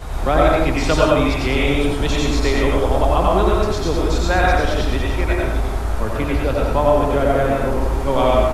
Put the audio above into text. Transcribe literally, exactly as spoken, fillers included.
right? In some of these games, Michigan State, Oklahoma, I'm willing to still listen to that, especially if Michigan or teams doesn't follow the drive, go out.